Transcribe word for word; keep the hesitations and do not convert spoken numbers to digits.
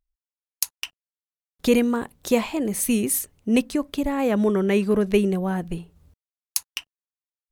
Kĩrĩma kĩa Henesys nĩkĩo kĩraya mũno na igũrũ thĩinĩ wa thĩ.